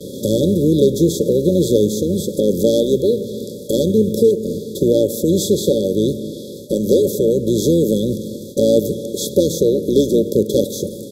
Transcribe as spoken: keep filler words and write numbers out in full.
and religious organizations are valuable and important to our free society and therefore deserving of special legal protection.